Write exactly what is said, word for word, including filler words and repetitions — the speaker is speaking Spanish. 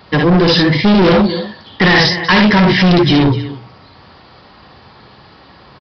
Segundo sencillo tras I Can Feel You.